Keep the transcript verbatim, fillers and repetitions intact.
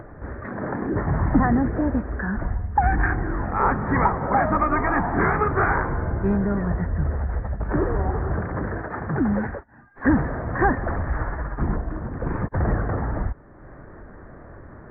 楽しいですか？あっちは俺様だけで十分だ。引導を渡そう。